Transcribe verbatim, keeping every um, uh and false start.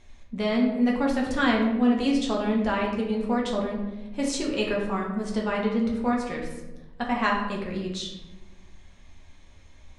Then, in the course of time, one of these children died, leaving four children. His two-acre farm was divided into four strips of a half acre each.